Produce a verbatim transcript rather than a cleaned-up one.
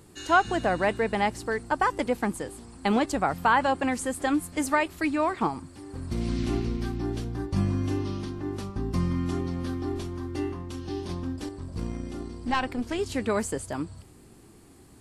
Talk with our Red Ribbon expert about the differences and which of our five opener systems is right for your home. Now to complete your door system,